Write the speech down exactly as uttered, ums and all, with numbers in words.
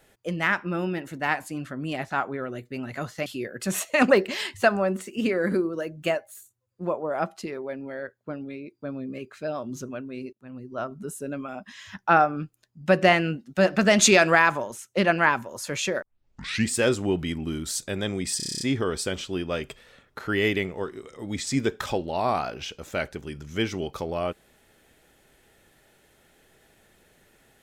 in that moment for that scene for me, I thought we were like being like, oh, thank you. Just like someone's here who like gets what we're up to when we're when we when we make films and when we when we love the cinema. Um, but then but but then she unravels. It unravels for sure. She says we'll be loose, and then we see her essentially like creating, or, or we see the collage, effectively the visual collage.